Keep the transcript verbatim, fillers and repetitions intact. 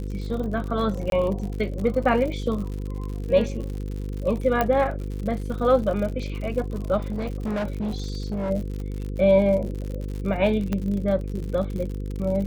الشغل ده خلاص يعني انت بتتعلمي الشغل ماشي، انت بعدها بس خلاص بقى مفيش حاجة بتضاف لك، مفيش آه معارف جديدة بتضاف لك،